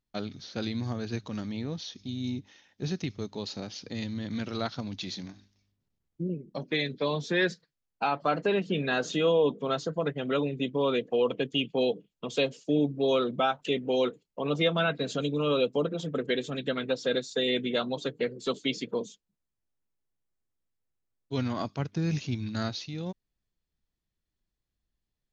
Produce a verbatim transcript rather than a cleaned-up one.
Al- salimos a veces con amigos y ese tipo de cosas eh, me, me relaja muchísimo. Mm, Ok, entonces, aparte del gimnasio, ¿tú no haces, por ejemplo, algún tipo de deporte tipo, no sé, fútbol, básquetbol, o no te llama la atención ninguno de los deportes o prefieres únicamente hacer ese, digamos, ejercicios físicos? Bueno, aparte del gimnasio,